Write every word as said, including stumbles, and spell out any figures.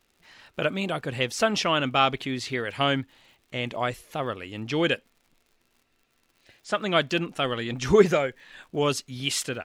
But it meant I could have sunshine and barbecues here at home, and I thoroughly enjoyed it. Something I didn't thoroughly enjoy, though, was yesterday.